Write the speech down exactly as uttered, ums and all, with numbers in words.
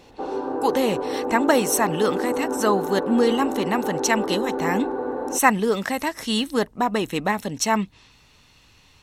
Cụ thể, tháng bảy sản lượng khai thác dầu vượt mười lăm phẩy năm phần trăm kế hoạch tháng, sản lượng khai thác khí vượt ba mươi bảy phẩy ba phần trăm.